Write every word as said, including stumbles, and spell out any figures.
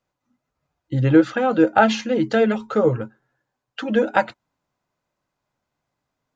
Il est le frère de Ashley et Tyler Cole, tous deux acteurs.